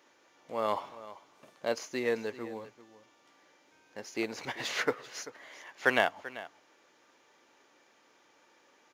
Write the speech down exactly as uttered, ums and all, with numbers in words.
Well, that's the end, everyone. That's the end of Smash Bros. For now. For now.